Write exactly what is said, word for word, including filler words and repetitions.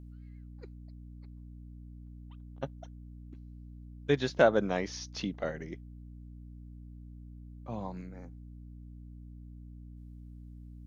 They just have a nice tea party. Oh man.